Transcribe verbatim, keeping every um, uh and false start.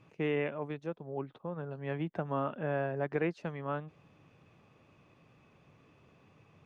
che ho viaggiato molto nella mia vita, ma, ehm, la Grecia mi man